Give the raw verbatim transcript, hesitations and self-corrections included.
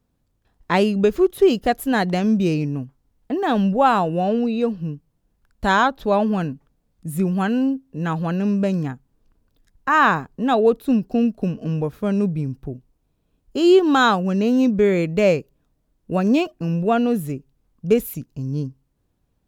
Ayibefutu ikatena dam bie no. Na mboa a wɔn yɛ hu taa toa hɔn zi hɔn na hɔn banya. A na wotum kunkum mbofra no bi mpo. Iyi ma hɔn enyi bere dɛ wɔnye mboa no dze besi enyi.